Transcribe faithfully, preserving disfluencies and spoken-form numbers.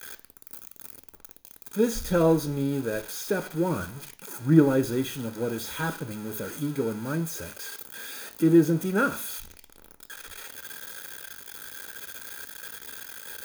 This tells me that step one, realization of what is happening with our ego and mindset, it isn't enough.